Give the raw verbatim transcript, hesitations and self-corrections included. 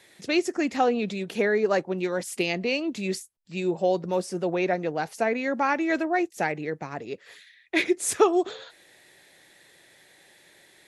It's basically telling you, do you carry, like when you are standing, do you do you hold most of the weight on your left side of your body or the right side of your body? It's so